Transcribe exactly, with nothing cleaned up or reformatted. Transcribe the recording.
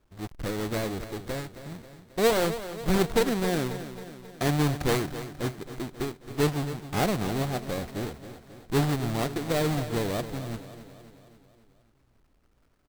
just play regardless, okay? Or do you put him in and then trade him? Like, it, it, it, it, I don't know, we'll have to see it. Does the market value go up in the